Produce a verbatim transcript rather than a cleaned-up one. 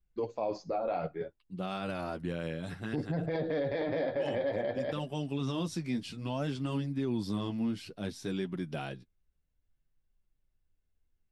do falso da Arábia. Da Arábia, é. Bom, então a conclusão é o seguinte: nós não endeusamos as celebridades.